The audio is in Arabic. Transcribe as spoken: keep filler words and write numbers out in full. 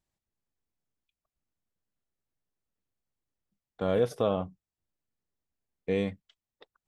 انت يا اسطى. ايه؟